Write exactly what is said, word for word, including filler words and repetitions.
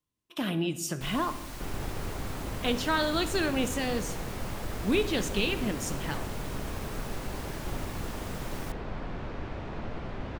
That guy needs some help. And Charlie looks at him and he says, we just gave him some help.